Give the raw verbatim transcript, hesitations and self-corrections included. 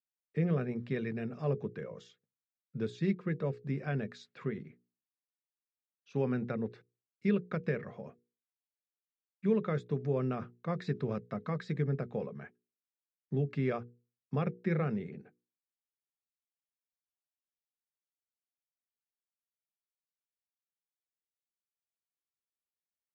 Englanninkielinen alkuteos The Secret of the Annex Tree. Suomentanut Ilkka Terho. Julkaistu vuonna kaksituhattakaksikymmentäkolme. Lukija Martti Raniin.